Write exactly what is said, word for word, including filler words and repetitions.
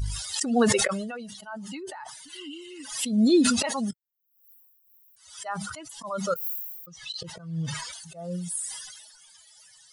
Tout le monde était comme, no, you cannot do that. Fini, il fait son... Et après, c'est son retour. J'étais comme, guys,